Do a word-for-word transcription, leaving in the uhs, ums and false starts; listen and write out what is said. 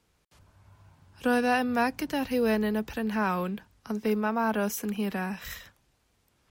Roedd e yma gyda rhywun yn y prynhawn, ond ddim am aros yn hirach.